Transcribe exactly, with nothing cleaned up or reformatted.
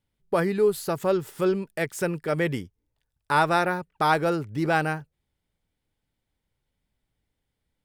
पहिलो सफल film action comedy आवारा पागल दिवाना